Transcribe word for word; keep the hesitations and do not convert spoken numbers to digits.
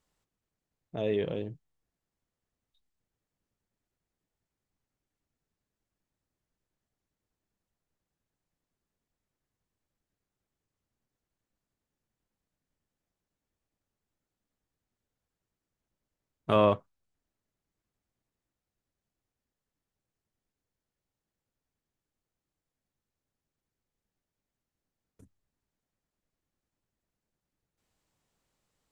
ايوه ايوه. اه.